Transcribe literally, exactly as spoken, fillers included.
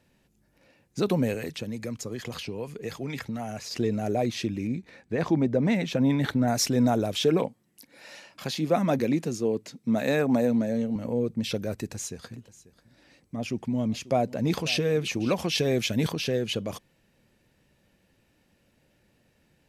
זאת אומרת שאני גם צריך לחשוב איך הוא נכנס לנעלי שלי, ואיך הוא מדמה שאני נכנס לנעליו שלו. חשיבה המעגלית הזאת מהר מהר מהר מאוד משגעת את השכל. משהו כמו המשפט, אני חושב שהוא לא חושב, שאני חושב שבח...